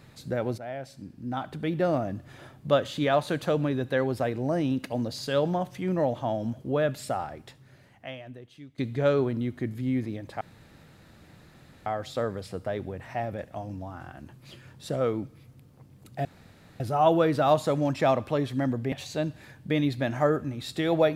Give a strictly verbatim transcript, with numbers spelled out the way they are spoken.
that was asked not to be done. But she also told me that there was a link on the Selma Funeral Home website and that you could go and you could view the entire our service, that they would have it online. So as always, I also want y'all to please remember Benny's been hurt and he's still waiting